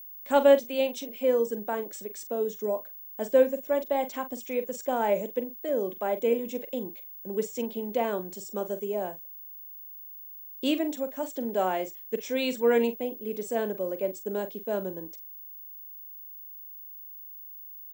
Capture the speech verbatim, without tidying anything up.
covered the ancient hills and banks of exposed rock, as though the threadbare tapestry of the sky had been filled by a deluge of ink and was sinking down to smother the earth. Even to accustomed eyes, the trees were only faintly discernible against the murky firmament.